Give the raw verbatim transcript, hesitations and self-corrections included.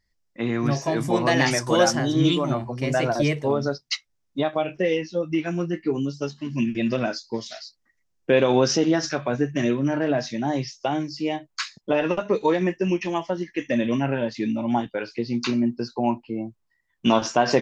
eh, No usted, vos confunda sos mi las mejor cosas, amigo, no mijo, confundan quédese las quieto. cosas. Y aparte de eso, digamos de que uno estás confundiendo las cosas, pero vos serías capaz de tener una relación a distancia. La verdad, pues obviamente es mucho más fácil que tener una relación normal, pero es que simplemente es como que no estás